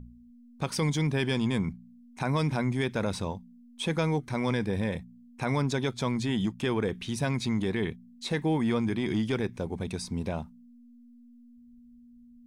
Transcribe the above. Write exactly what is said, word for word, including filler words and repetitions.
박성준 대변인은 당헌 당규에 따라서 최강욱 당원에 대해 당원 자격 정지 육 개월의 비상징계를 최고위원들이 의결했다고 밝혔습니다.